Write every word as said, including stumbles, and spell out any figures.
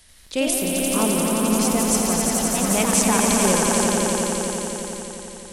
Jason, Ollie, steps forward and then stopped.